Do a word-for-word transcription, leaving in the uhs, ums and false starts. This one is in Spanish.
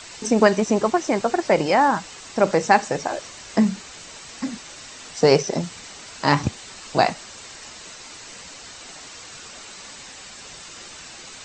cincuenta y cinco por ciento prefería tropezarse, ¿sabes? Sí, sí. Ah, bueno.